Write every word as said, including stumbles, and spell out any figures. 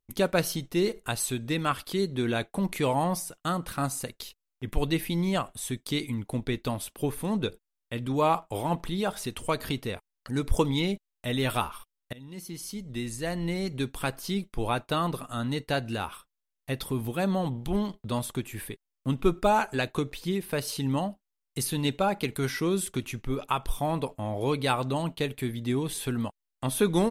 capacité à se démarquer de la concurrence intrinsèque. Et pour définir ce qu'est une compétence profonde, elle doit remplir ces trois critères. Le premier, elle est rare. Elle nécessite des années de pratique pour atteindre un état de l'art. Être vraiment bon dans ce que tu fais. On ne peut pas la copier facilement et ce n'est pas quelque chose que tu peux apprendre en regardant quelques vidéos seulement. En second,